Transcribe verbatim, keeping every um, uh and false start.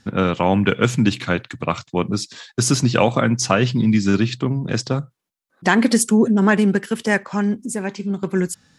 äh, Raum der Öffentlichkeit gebracht worden ist. Ist das nicht auch ein Zeichen in diese Richtung, Esther? Danke, dass du nochmal den Begriff der konservativen Revolution